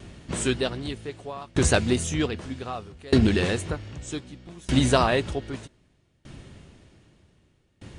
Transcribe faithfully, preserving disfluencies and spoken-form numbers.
Ce dernier fait croire que sa blessure est plus grave qu'elle ne l'est, ce qui pousse Lisa à être au petit.